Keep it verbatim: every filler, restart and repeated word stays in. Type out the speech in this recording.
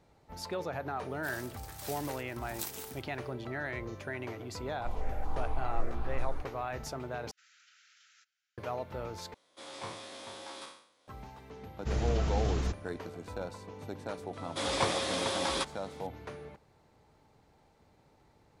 Skills I had not learned formally in my mechanical engineering training at U C F, but um, they helped provide some of that, develop those. But the whole goal is to create the success, successful company, successful.